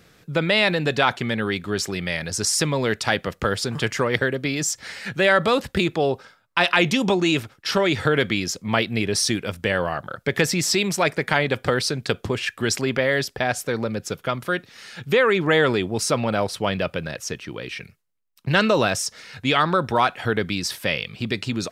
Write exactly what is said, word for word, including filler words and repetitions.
The man in the documentary Grizzly Man is a similar type of person to Troy Hurtubise. They are both people... I, I do believe Troy Hurtubise might need a suit of bear armor because he seems like the kind of person to push grizzly bears past their limits of comfort. Very rarely will someone else wind up in that situation. Nonetheless, the armor brought Hurtubise fame. He, he was